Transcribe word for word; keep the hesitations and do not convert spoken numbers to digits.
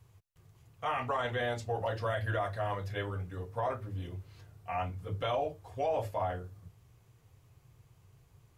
I'm Brian Van, sport bike tracker dot com, and today we're going to do a product review on the Bell Qualifier